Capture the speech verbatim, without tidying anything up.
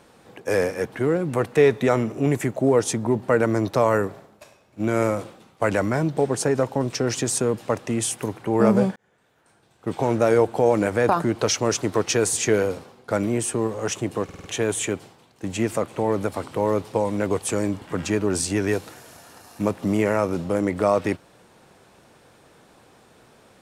e tyre, vërtet janë unifikuar si grup parlamentar në parlament, po përsa i takon çështjes së partisë, strukturave, kërkon dhe ajo kohën e vetë, ky tashmë është një proces që ka nisur, është një proces që të gjithë aktorët dhe faktorët po negociojnë për gjetur zgjidhjet më të mira dhe të bëhemi gati